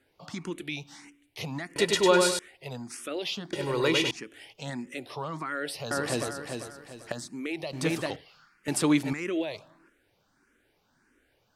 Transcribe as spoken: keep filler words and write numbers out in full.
people to be connected to us and in fellowship and relationship. And, and coronavirus has, has, has, has, has, has made that difficult. And so we've made a way.